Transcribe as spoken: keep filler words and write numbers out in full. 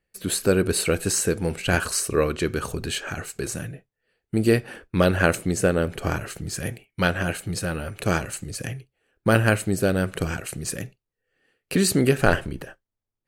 دوست داره به صورت سوم شخص راجع به خودش حرف بزنه. میگه من حرف میزنم تو حرف میزنی، من حرف میزنم تو حرف میزنی، من حرف میزنم تو حرف میزنی. کریس میگه فهمیدم.